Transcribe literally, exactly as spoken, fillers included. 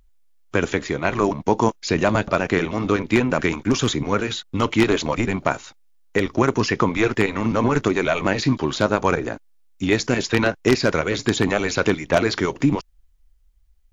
Perfeccionarlo un poco, se llama para que el mundo entienda que incluso si mueres, no quieres morir en paz. El cuerpo se convierte en un no muerto y el alma es impulsada por ella. Y esta escena, es a través de señales satelitales que Optimus